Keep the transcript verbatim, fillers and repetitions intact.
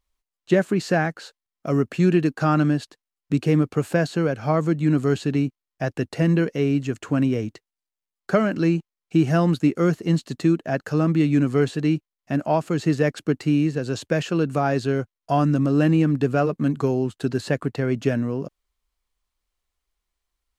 Jeffrey Sachs, a reputed economist, became a professor at Harvard University at the tender age of twenty-eight. Currently, he helms the Earth Institute at Columbia University and offers his expertise as a special advisor on the Millennium Development Goals to the Secretary General.